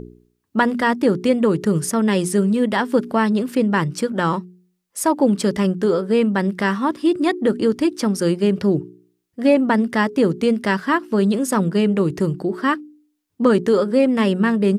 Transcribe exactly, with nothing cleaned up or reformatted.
Bắn cá tiểu tiên đổi thưởng sau này dường như đã vượt qua những phiên bản trước đó. Sau cùng trở thành tựa game bắn cá hot hit nhất được yêu thích trong giới game thủ. Game bắn cá tiểu tiên cá khác với những dòng game đổi thưởng cũ khác. Bởi tựa game này mang đến